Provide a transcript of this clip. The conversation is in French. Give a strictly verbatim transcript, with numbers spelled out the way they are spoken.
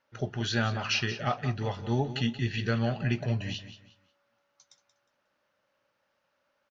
proposer un marché à Eduardo qui évidemment les conduit.